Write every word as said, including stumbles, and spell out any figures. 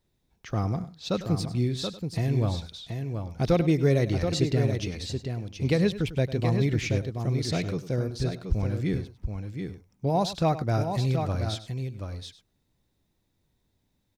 Trauma, substance Trauma, abuse, substance and, abuse wellness. and wellness. I thought it'd be a great idea to sit down, idea to sit down with Jason and get his perspective on leadership from the psychotherapist's point of view. Point of view. We'll also talk about, we'll also any, talk advice, about any advice